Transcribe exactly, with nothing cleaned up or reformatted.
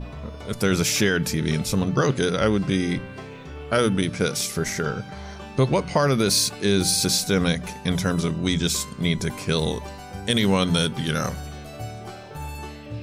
if there's a shared T V and someone broke it, I would be, I would be pissed for sure. But what part of this is systemic in terms of we just need to kill anyone that, you know,